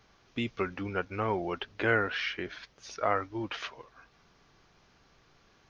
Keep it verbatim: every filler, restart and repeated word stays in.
People do not know what gearshifts are good for.